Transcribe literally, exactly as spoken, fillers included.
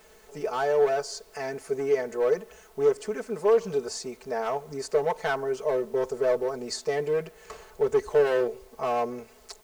the iOS and for the Android. We have two different versions of the Seek now. These thermal cameras are both available in the standard, what they call um,